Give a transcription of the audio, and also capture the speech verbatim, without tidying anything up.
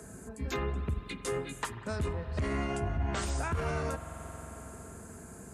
Cause it's